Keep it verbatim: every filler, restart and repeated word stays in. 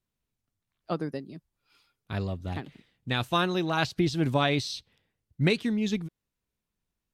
other than you. I love that. Kind of. Now, finally, last piece of advice, make your music